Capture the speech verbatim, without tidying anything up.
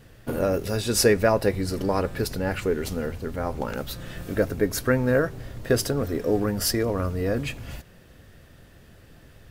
Uh, I should say Valtech uses a lot of piston actuators in their, their valve lineups. We've got the big spring there, piston with the O-ring seal around the edge.